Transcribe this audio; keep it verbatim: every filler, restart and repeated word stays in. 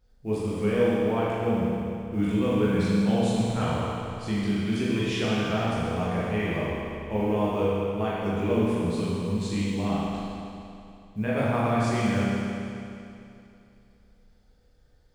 was the veiled white woman, whose loveliness and awesome power seemed to visibly shine about her like a halo, or rather, like the glow from some unseen light. Never have I seen her